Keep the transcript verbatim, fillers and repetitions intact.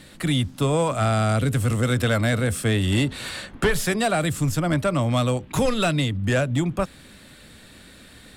scritto a Rete Ferroviaria Italiana R F I per segnalare il funzionamento anomalo con la nebbia di un passaggio